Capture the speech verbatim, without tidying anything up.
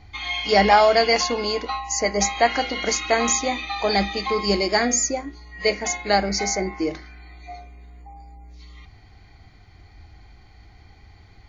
y a la hora de asumir se destaca tu prestancia, con actitud y elegancia dejas claro ese sentir.